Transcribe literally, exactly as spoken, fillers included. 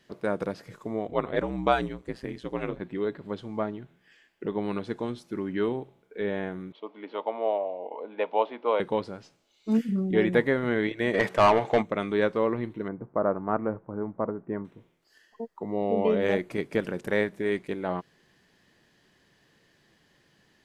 parte de atrás, que es como, bueno, era un baño que se hizo con el objetivo de que fuese un baño, pero como no se construyó, em, se utilizó como el depósito de cosas. Y ahorita Ujú. que me vine, estábamos comprando ya todos los implementos para armarlo después de un par de tiempo, como Lindo. eh, que, que el retrete, que el lavamanos